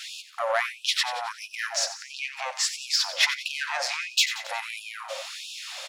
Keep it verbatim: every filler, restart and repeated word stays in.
arrange for audience begins this check-in YouTube video.